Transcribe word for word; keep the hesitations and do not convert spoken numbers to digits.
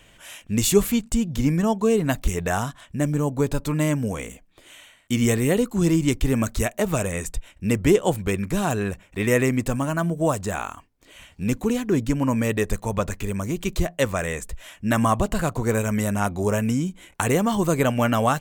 nĩcio fiti ngiri mĩrongo ĩrĩ na kenda na mĩrongo ĩtatũ na ĩmwe. Iria rĩrĩa rĩkuhĩrĩirie kĩrĩma kĩa Everest nĩ Bay of Bengal rĩrĩa rĩ mita magana mũgwanja. Nĩ kũrĩ andũ aingĩ mũno mendete kwambata kĩrĩma gĩkĩ kĩa Everest na mambataga kũgerera mĩena ngũrani, arĩa mahũthagĩra mwena wa